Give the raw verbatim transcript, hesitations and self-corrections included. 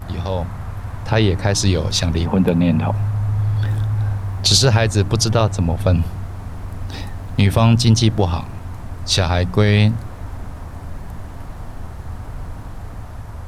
以后，他也开始有想离婚的念头，只是孩子不知道怎么分。女方经济不好，小孩归